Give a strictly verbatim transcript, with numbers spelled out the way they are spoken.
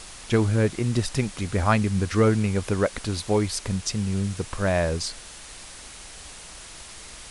Joe heard indistinctly behind him the droning of the rector's voice continuing the prayers.